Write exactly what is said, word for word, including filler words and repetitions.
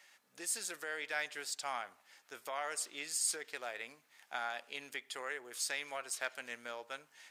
This is a very dangerous time. The virus is circulating uh, in Victoria. We've seen what has happened in Melbourne.